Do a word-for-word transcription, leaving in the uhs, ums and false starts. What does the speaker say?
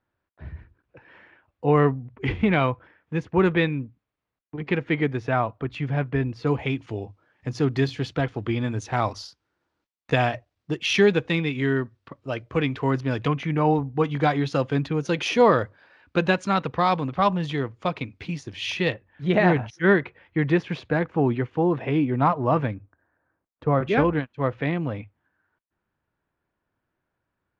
Or, you know, this would have been, we could have figured this out, but you have been so hateful and so disrespectful being in this house that, that sure, the thing that you're like putting towards me, like, don't you know what you got yourself into? It's like, sure, but that's not the problem. The problem is you're a fucking piece of shit. Yeah. You're a jerk. You're disrespectful. You're full of hate. You're not loving to our yeah. children, to our family.